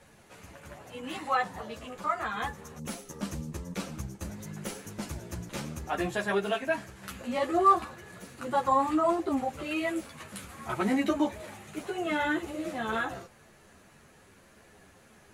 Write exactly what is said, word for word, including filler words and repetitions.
Ini buat bikin donat. Ada yang bisa saya bantu lagi, Teh? Iya, duh. Minta tolong dong tumbukin. Apanya ditumbuk? Itunya, ininya.